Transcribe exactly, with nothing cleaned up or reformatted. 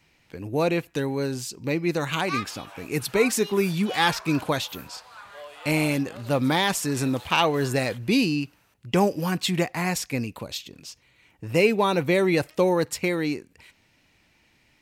And what if there was, maybe they're hiding something? It's basically you asking questions. And the masses and the powers that be don't want you to ask any questions. They want a very authoritarian,